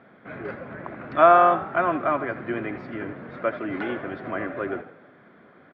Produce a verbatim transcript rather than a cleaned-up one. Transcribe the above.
Uh, I don't, I don't think I have to do anything, you know, especially unique. I just come out here and play good.